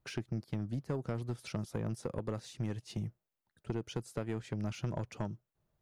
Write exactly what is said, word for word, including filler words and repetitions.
Krzyknikiem witał każdy wstrząsający obraz śmierci, który przedstawiał się naszym oczom.